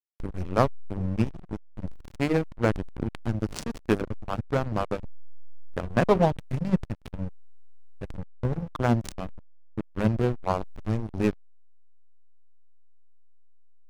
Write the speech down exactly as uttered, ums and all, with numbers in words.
who he loved me with sincere gratitude, and the sister of my grandmother shall never want any attention that an own grandson could render while I live.